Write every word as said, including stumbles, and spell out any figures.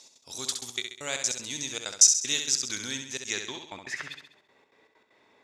Retrouvez Horizon Universe et les réseaux de Noémie Delgado en description.